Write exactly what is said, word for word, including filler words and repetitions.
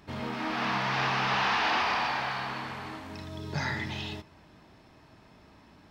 Burning.